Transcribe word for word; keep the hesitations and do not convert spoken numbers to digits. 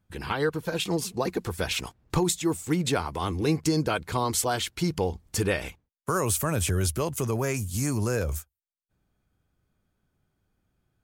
You can hire professionals like a professional. Post your free job on linkedin dot com slash people today. Burrow's furniture is built for the way you live.